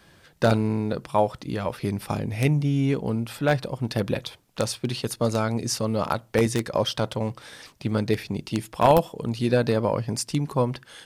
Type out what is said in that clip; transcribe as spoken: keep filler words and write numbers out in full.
Dann braucht ihr auf jeden Fall ein Handy und vielleicht auch ein Tablet. Das würde ich jetzt mal sagen, ist so eine Art Basic-Ausstattung, die man definitiv braucht. Und jeder, der bei euch ins Team kommt,